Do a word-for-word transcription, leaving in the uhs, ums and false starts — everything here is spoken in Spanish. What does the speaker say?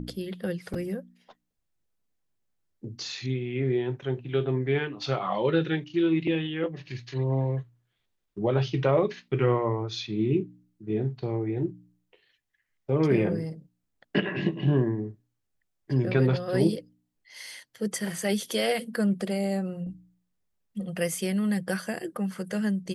Tranquilo, el tuyo. Sí, bien, tranquilo también. O sea, ahora tranquilo diría yo, porque estuvo igual agitado, pero sí, bien, todo bien, todo Qué bien. bueno, ¿En qué qué andas bueno. tú? Oye, pucha, ¿sabéis qué? Encontré mm, recién una caja con fotos antiguas